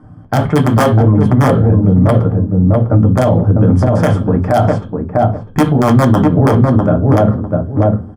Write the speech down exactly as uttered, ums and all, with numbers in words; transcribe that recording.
After the dead woman's mother had been melted, had been melted, and the bell had been successfully cast, cast, people remembered, people remembered that letter, that letter.